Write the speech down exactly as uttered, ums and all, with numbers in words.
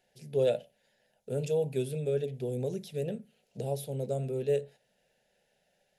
doyar. Önce o gözüm böyle bir doymalı ki benim daha sonradan böyle